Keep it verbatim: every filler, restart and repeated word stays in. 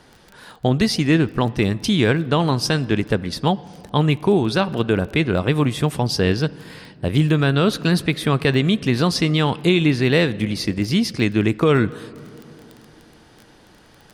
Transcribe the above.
ont décidé de planter un tilleul dans l'enceinte de l'établissement en écho aux arbres de la paix de la Révolution française. La ville de Manosque, l'inspection académique, les enseignants et les élèves du lycée des Iscles et de l'école